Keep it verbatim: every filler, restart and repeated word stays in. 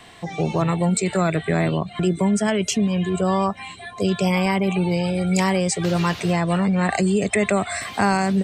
ကိုပေါ်တော့ဘုံချစ်တော့လို့ပြောရဲပေါ့ဒီဘုံစားတွေထိမှန်ပြီးတော့တေးတန်ရတဲ့လူတွေများတယ်ဆိုပြီးတော့မှသိရပါတော့ညီမအရေးအတွက်တော့အာ